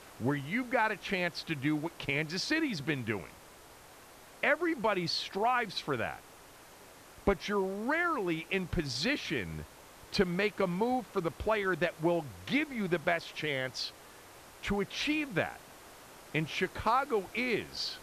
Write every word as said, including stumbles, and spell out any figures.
where you've got a chance to do what Kansas City's been doing. Everybody strives for that. But you're rarely in position to make a move for the player that will give you the best chance to achieve that. And Chicago is.